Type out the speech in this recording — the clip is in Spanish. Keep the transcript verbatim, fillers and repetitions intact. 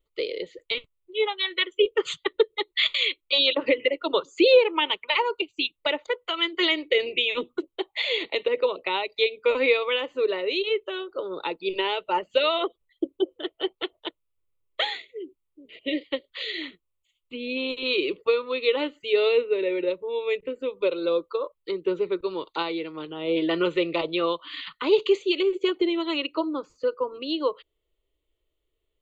ustedes ¿entendieron eldercitos? Y los elders como, sí, hermana, claro que sí, perfectamente la entendimos. Entonces como cada quien cogió para su ladito, como aquí nada pasó. Sí, fue muy gracioso, la verdad fue un momento súper loco. Entonces fue como, ay, hermana Ela, nos engañó. Ay, es que si él decía que no iban a ir con nosotros, conmigo.